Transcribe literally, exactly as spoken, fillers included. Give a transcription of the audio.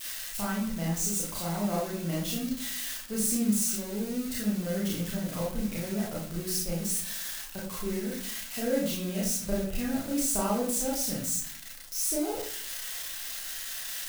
find masses of cloud already mentioned was seen slowly to emerge into an open area of blue space, a queer, heterogeneous, but apparently solid substance. So,